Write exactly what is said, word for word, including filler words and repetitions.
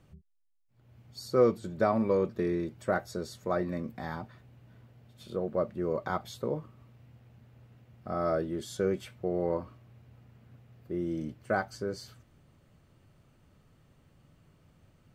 So to download the Traxxas Flightlink app, just open up your App Store. Uh, you search for the Traxxas